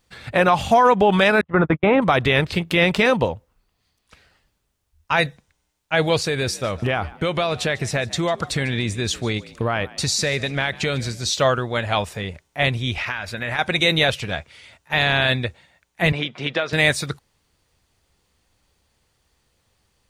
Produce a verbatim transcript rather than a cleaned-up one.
and a horrible management of the game by Dan, Dan Campbell. I I will say this, though. Yeah. Bill Belichick has had two opportunities this week right. to say that Mac Jones is the starter when healthy, and he hasn't. It happened again yesterday. And and he, he doesn't answer the